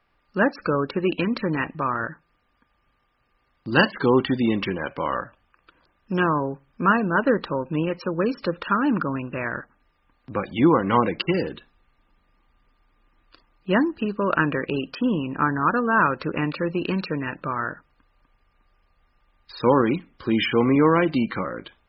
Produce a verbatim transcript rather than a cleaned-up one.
Let's go to the internet bar. Let's go to the internet bar. No, my mother told me it's a waste of time going there. But you are not a kid. Young people under eighteen are not allowed to enter the internet bar. Sorry, please show me your I D card.